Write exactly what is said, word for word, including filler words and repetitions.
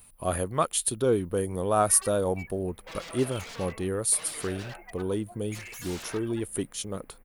I have much to do, being the last day on board, but ever, my dearest friend, believe me, your truly affectionate